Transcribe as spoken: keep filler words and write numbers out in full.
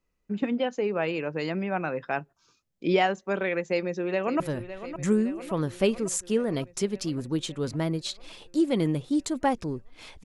camión ya se iba a ir, o sea, ya me iban a dejar. Y ya después regresé y me subí y le digo, no. Drew from the fatal skill and activity with which it was managed, even in the heat of battle.